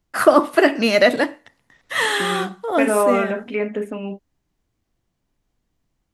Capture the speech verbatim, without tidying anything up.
compra ni era la... Sí, O pero los sea, clientes son